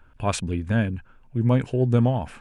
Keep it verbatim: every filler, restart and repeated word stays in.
Possibly then we might hold them off.